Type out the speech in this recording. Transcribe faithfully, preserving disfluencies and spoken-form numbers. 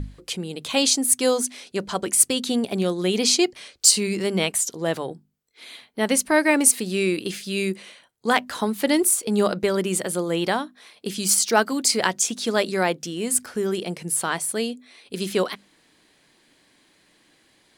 communication skills, your public speaking, and your leadership to the next level. Now, this program is for you if you lack confidence in your abilities as a leader, if you struggle to articulate your ideas clearly and concisely, if you feel